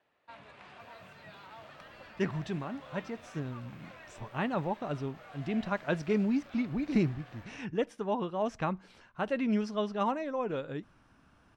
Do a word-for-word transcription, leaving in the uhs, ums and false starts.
Der gute Mann hat jetzt äh, vor einer Woche, also an dem Tag, als Game Weekly, Weekly, Weekly letzte Woche rauskam, hat er die News rausgehauen. Hey Leute, äh,